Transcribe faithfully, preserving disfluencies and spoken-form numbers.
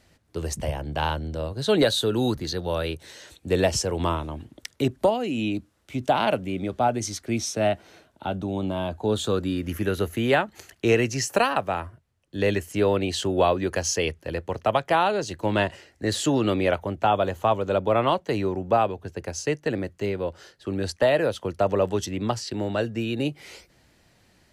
dove stai andando, che sono gli assoluti, se vuoi, dell'essere umano. E poi più tardi mio padre si iscrisse ad un corso di, di filosofia e registrava le lezioni su audiocassette, le portava a casa. Siccome nessuno mi raccontava le favole della buonanotte, io rubavo queste cassette, le mettevo sul mio stereo, ascoltavo la voce di Massimo Maldini